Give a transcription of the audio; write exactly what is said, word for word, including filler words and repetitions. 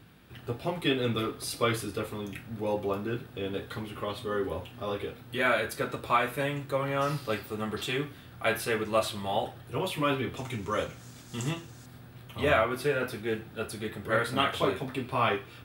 The pumpkin and the spice is definitely well blended, and it comes across very well. I like it. Yeah, it's got the pie thing going on, like the number two. I'd say with less malt. It almost reminds me of pumpkin bread. Mm-hmm. Yeah, um, I would say that's a good that's a good comparison. It's not actually. Quite pumpkin pie,